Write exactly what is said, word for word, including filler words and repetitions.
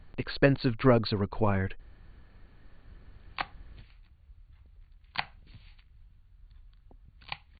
Expensive drugs are required.